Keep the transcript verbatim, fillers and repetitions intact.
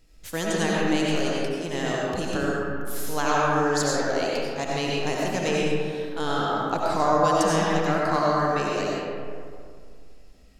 friends and I would make like, you know, paper flowers, or like I'd make, I think I made um, a car one time, like our car made like